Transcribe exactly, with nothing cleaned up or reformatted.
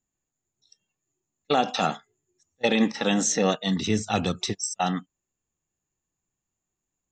Clutter, starring Terence Hill and his adoptive son.